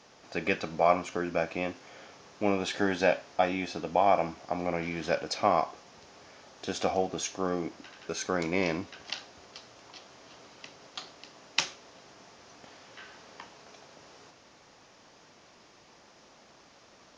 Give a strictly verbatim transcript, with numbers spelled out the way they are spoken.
to get the bottom screws back in, one of the screws that I use at the bottom, I'm going to use at the top just to hold the screw, the screen in.